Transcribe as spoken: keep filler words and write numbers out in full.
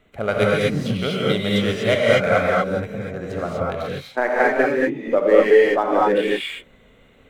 খেলা দেখে এই ম্যাচে একটা কামিয়াব হেরেছে বাংলাদেশ। তবে বাংলাদেশ